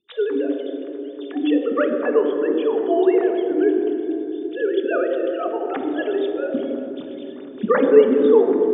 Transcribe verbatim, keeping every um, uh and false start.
Cylinder. Check the brake pedal to make sure all the air is removed. There is no engine trouble, that pedal is first. The brake lead is all.